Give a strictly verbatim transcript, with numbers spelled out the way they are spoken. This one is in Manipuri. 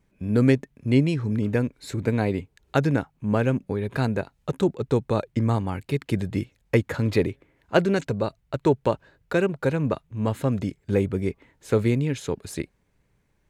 ꯅꯨꯃꯤꯠ ꯅꯤꯅꯤ ꯍꯨꯝꯅꯤꯗꯪ ꯁꯨꯗ ꯉꯥꯏꯔꯤ ꯑꯗꯨꯅ ꯃꯔꯝ ꯑꯣꯏꯔꯀꯥꯟꯗ ꯑꯇꯣꯞ ꯑꯇꯣꯞꯄ ꯏꯃꯥ ꯃꯥꯔꯀꯦꯠꯀꯤꯗꯨꯗꯤ ꯑꯩ ꯈꯪꯖꯔꯦ ꯑꯗꯨ ꯅꯠꯇꯕ ꯑꯇꯣꯞꯄ ꯀꯔꯝ ꯀꯔꯝꯕ ꯃꯐꯝꯗꯤ ꯂꯩꯕꯒꯦ ꯁꯣꯚꯦꯅꯤꯌꯔ ꯁꯣꯞ ꯑꯁꯤ꯫